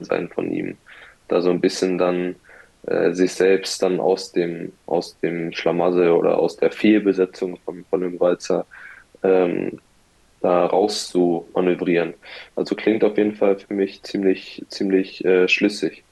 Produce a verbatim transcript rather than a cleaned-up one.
sein von ihm. Da so ein bisschen dann äh, sich selbst dann aus dem, aus dem Schlamassel oder aus der Fehlbesetzung von, von dem Walzer ähm, da raus zu manövrieren. Also klingt auf jeden Fall für mich ziemlich, ziemlich äh, schlüssig.